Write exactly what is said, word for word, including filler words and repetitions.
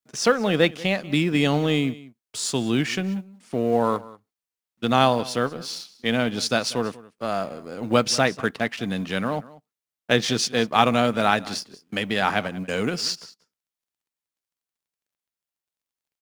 certainly they can't be the only solution for denial of service, you know, just that sort of uh, website protection in general. It's just, it, I don't know that I just, maybe I haven't noticed.